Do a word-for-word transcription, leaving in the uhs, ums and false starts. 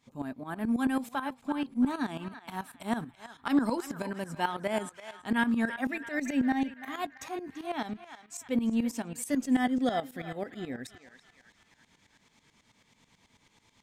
point one and one oh five point nine F M. I'm your host, Venomous Valdez, and I'm here every Thursday night at ten p m spinning you some Cincinnati love for your ears.